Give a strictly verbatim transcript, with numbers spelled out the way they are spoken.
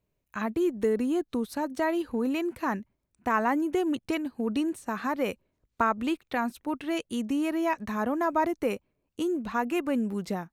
ᱟᱹᱰᱤ ᱫᱟᱹᱨᱭᱟᱹ ᱛᱩᱥᱟᱨ ᱡᱟᱹᱲᱤ ᱦᱩᱭ ᱞᱮᱱᱠᱷᱟᱱ ᱛᱟᱞᱟ ᱧᱤᱫᱟᱹ ᱢᱤᱫᱴᱟᱝ ᱦᱩᱰᱤᱧ ᱥᱟᱦᱟᱨ ᱨᱮ ᱯᱟᱵᱽᱞᱤᱠ ᱴᱨᱟᱱᱥᱯᱳᱨᱴ ᱨᱮ ᱤᱫᱤᱭᱮ ᱨᱮᱭᱟᱜ ᱫᱷᱟᱨᱚᱱᱟ ᱵᱟᱨᱮᱛᱮ ᱤᱧ ᱵᱷᱟᱜᱮ ᱵᱟᱹᱧ ᱵᱩᱡᱷᱼᱟ ᱾